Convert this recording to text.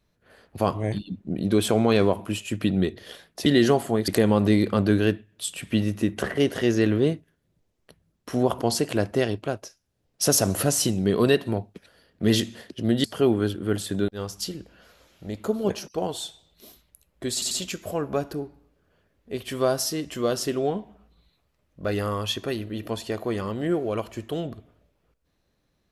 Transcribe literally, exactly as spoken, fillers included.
Enfin, Ouais. il, il doit sûrement y avoir plus stupide, mais tu sais, les gens font quand même un, dé- un degré de stupidité très très élevé, pouvoir penser que la Terre est plate. Ça, ça me fascine, mais honnêtement. Mais je, je me dis après où veulent, veulent se donner un style. Mais comment tu penses que si, si tu prends le bateau et que tu vas assez, tu vas assez loin, bah il y a un, je sais pas, il, il pense qu'il y a quoi? Il y a un mur ou alors tu tombes.